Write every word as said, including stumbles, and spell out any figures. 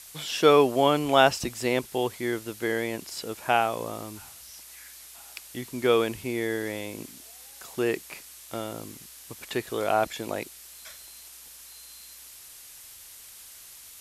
We'll show one last example here of the variants of how um, you can go in here and click um, a particular option, like